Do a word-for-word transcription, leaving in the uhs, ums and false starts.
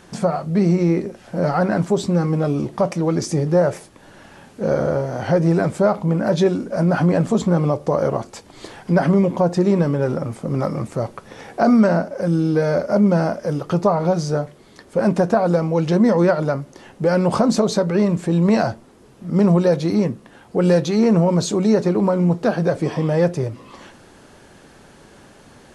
ندفع به عن أنفسنا من القتل والاستهداف هذه الأنفاق من أجل أن نحمي أنفسنا من الطائرات، نحمي مقاتلين من من الأنفاق. أما أما القطاع غزة فأنت تعلم والجميع يعلم بأنه خمسة وسبعين بالمئة منه لاجئين، واللاجئين هو مسؤولية الأمم المتحدة في حمايتهم.